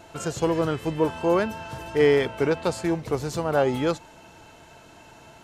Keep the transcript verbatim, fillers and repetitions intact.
Solo con el fútbol joven, eh, pero esto ha sido un proceso maravilloso.